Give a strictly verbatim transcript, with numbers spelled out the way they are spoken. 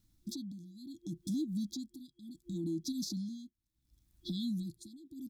ची डिलिव्हरी इतली विचित्र आनी अडेची आशिल्ली. हांव वचचों ना परत